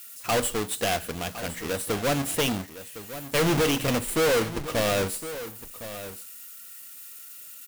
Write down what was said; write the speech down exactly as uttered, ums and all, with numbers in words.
household staff in my country. That's the one thing everybody can afford because